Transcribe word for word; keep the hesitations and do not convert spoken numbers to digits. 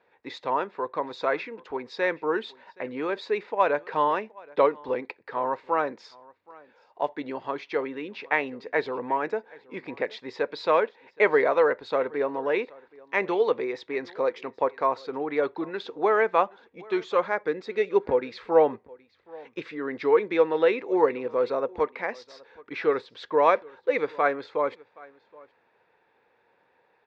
This time for a conversation between Sam Bruce and U F C fighter Kai, Don't Blink, Kara France. I've been your host Joey Lynch, and as a reminder, you can catch this episode, every other episode of Beyond the Lead, and all of E S P N's collection of podcasts and audio goodness wherever you do so happen to get your poddies from. If you're enjoying Beyond the Lead or any of those other podcasts, be sure to subscribe, leave a famous five...